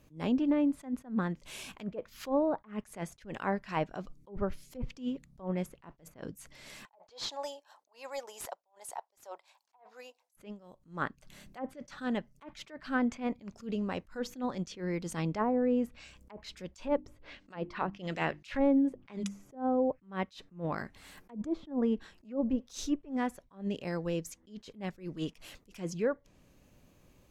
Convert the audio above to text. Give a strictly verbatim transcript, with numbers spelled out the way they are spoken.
ninety-nine cents a month and get full access to an archive of over fifty bonus episodes. Additionally, we release a bonus episode every single month. That's a ton of extra content, including my personal interior design diaries, extra tips, my talking about trends, and so much more. Additionally, you'll be keeping us on the airwaves each and every week because you're